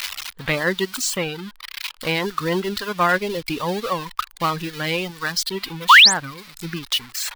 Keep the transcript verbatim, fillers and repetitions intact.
The bear did the same, and grinned into the bargain at the old oak while he lay and rested in the shadow of the beeches.